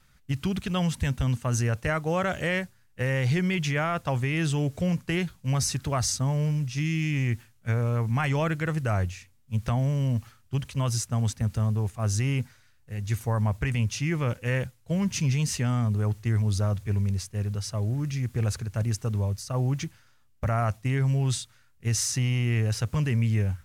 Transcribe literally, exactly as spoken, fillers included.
E tudo que estamos tentando fazer até agora é, é remediar, talvez, ou conter uma situação de é, maior gravidade. Então, tudo que nós estamos tentando fazer é, de forma preventiva é contingenciando, é o termo usado pelo Ministério da Saúde e pela Secretaria Estadual de Saúde, para termos esse, essa pandemia